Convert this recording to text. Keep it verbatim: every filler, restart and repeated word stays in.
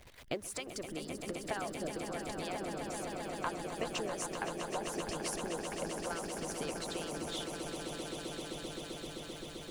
Instinctively, it felt that it was the endless, and the bitterest animosity spoke in the glances they exchanged.